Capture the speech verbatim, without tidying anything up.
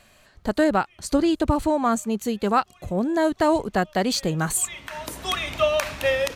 例えばストリートパフォーマンスについてはこんな歌を歌ったりしています。